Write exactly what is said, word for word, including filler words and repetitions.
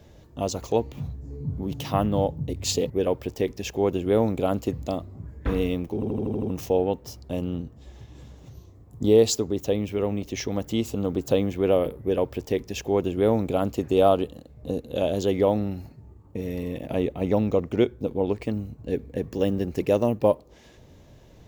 as a club, we cannot accept where I'll protect the squad as well, and granted that um, going forward. And yes, there'll be times where I'll need to show my teeth, and there'll be times where, I, where I'll protect the squad as well, and granted they are uh, as a young uh, a, a younger group that we're looking at, at blending together, but